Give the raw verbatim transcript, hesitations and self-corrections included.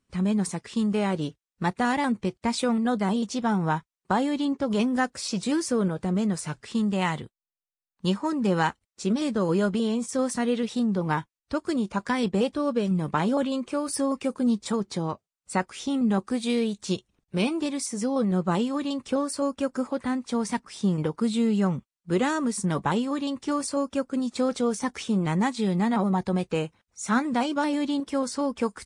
ための作品であり、またアラン・ペッタションの第一番は、バイオリンと弦楽四重奏のための作品である。日本では知名度及び演奏される頻度が特に高いベートーベンのバイオリン協奏曲に長調、作品ろくじゅういち、メンデルスゾーンのバイオリン協奏曲補単調作品ろくじゅうよん、ブラームスのバイオリン協奏曲に長調作品ななじゅうななをまとめて、三大バイオリン協奏曲